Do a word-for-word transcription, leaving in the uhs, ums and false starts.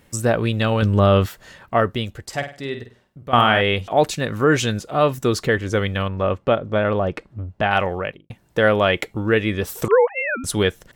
that we know and love are being protected by alternate versions of those characters that we know and love, but they're like battle ready. They're like ready to throw with